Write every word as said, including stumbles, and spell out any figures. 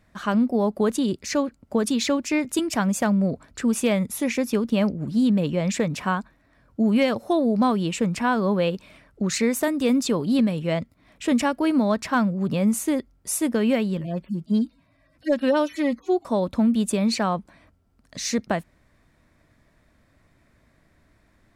韩国国际收国际收支经常项目出现 四十九点五亿美元顺差，五月货物贸易顺差额为 五十三点九亿美元，顺差规模创五年四四个月以来最低。这主要是出口同比减少十百。